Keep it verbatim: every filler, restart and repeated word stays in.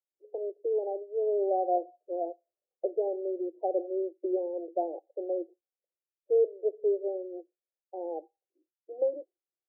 twenty-two, and I'd really love us to, again, maybe try to move beyond that, to make good decisions, uh, maybe